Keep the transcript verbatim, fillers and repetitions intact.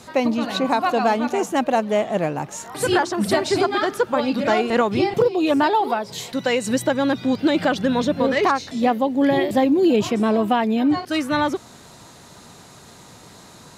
Spędzić przy haftowaniu to jest naprawdę relaks. Przepraszam, chciałam się zapytać, co pani tutaj robi? Próbuję malować. Tutaj jest wystawione płótno i każdy może podejść? Tak, ja w ogóle zajmuję się malowaniem. Coś znalazł?